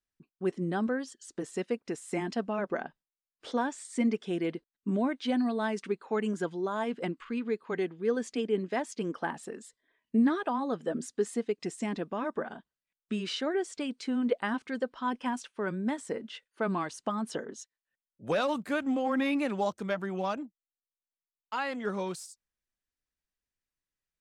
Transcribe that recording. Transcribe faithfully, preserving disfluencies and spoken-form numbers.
with numbers specific to Santa Barbara, plus syndicated, more generalized recordings of live and pre-recorded real estate investing classes, not all of them specific to Santa Barbara, be sure to stay tuned after the podcast for a message from our sponsors. Well, good morning and welcome, everyone. I am your host,